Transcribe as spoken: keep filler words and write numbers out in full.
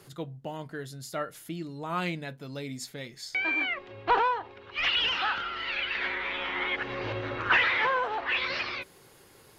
Let's go bonkers and start feline at the lady's face.